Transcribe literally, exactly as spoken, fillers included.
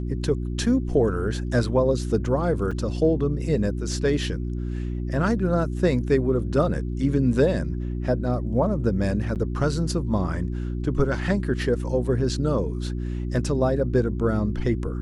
It took two porters as well as the driver to hold him in at the station, and I do not think they would have done it even then had not one of the men had the presence of mind to put a handkerchief over his nose and to light a bit of brown paper.